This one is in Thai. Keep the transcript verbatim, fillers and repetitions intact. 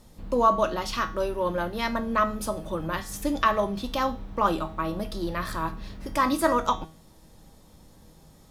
ตัวบทและฉากโดยรวมแล้วเนี่ยมันนำส่งผลมาซึ่งอารมณ์ที่แก้วปล่อยออกไปเมื่อกี้นะคะคือการที่จะลดออก